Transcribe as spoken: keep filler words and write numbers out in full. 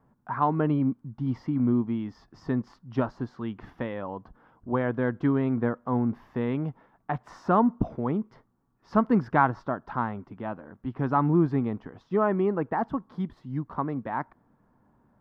how many D C movies since Justice League failed where they're doing their own thing. At some point, something's got to start tying together because I'm losing interest. You know what I mean? Like, that's what keeps you coming back.